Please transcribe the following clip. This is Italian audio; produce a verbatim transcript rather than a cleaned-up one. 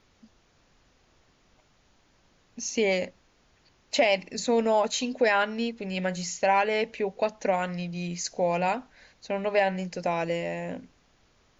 Sì, cioè sono cinque anni, quindi magistrale, più quattro anni di scuola, sono nove anni in totale.